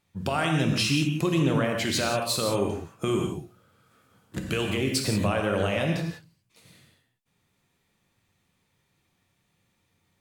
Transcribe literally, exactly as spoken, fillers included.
buying them cheap, putting the ranchers out so who? Bill Gates can buy their land?